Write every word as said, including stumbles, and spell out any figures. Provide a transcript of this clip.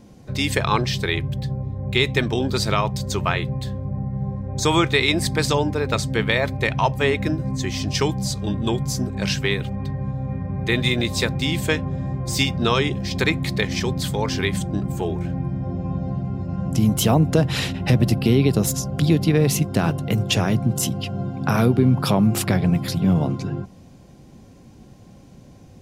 Initiative anstrebt, geht dem Bundesrat zu weit. So würde insbesondere das bewährte Abwägen zwischen Schutz und Nutzen erschwert. Denn die Initiative sieht neu strikte Schutzvorschriften vor. Die Initianten haben dagegen, dass die Biodiversität entscheidend sei, auch beim Kampf gegen den Klimawandel.